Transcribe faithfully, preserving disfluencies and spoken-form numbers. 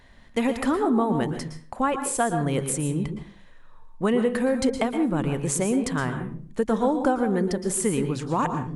There had come a moment, quite suddenly it seemed, when it occurred to everybody at the same time that the whole government of the city was rotten.